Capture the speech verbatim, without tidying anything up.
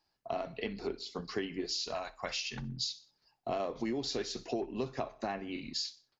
um, inputs from previous uh, questions. Uh, we also support lookup values